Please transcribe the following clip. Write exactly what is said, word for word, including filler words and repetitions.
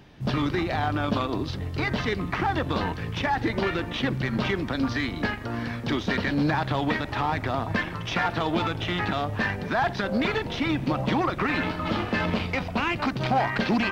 To the animals, it's incredible chatting with a chimp in chimpanzee. To sit and natter with a tiger, chatter with a cheetah, that's a neat achievement, you'll agree. If I could talk to the